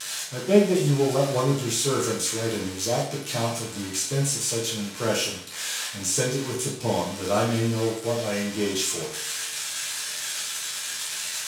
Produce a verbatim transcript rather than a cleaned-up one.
I beg that you will let one of your servants write an exact account of the expense of such an impression, and send it with the poem, that I may know what I engage for.